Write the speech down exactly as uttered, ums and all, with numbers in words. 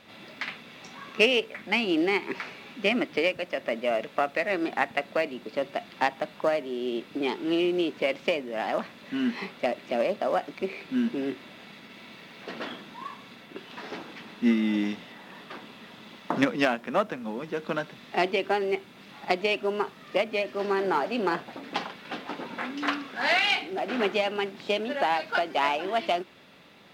Che naina je mace ka chata jar pa pera me atakwari ku chata atakwari nya ngini cerse dra wa hmm cawe ka wa ke hmm y nhựa nhà cái nó từng ngủ chứ con nó à chị con à chị cũng mà chị chị cũng mà nói đi mà nói đi mà chị mà chị mới ta ta dạy quá chăng